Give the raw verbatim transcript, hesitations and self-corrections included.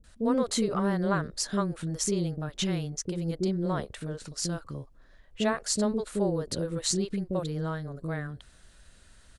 One or two iron lamps hung from the ceiling by chains, giving a dim light for a little circle. Jacques stumbled forwards over a sleeping body lying on the ground.